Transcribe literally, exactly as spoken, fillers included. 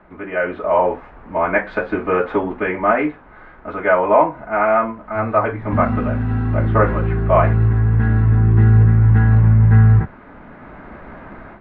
videos of my next set of uh, tools being made as I go along, um, and I hope you come back for them. Thanks very much. Bye.